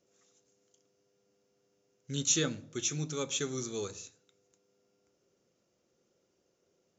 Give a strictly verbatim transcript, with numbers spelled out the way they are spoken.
ничем почему ты вообще вызвалась